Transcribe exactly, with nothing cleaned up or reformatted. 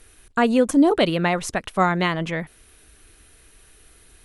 I yield to nobody in my respect for our manager.